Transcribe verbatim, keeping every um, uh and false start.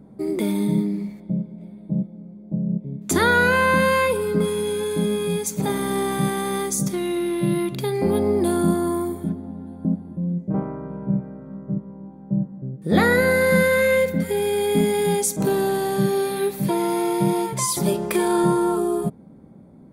Time is faster than we know. Life is perfect as we go.